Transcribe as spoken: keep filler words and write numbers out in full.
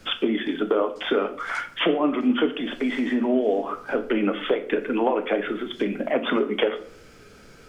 species. About uh, four hundred fifty species in all have been affected. In a lot of cases, it's been absolutely catastrophic.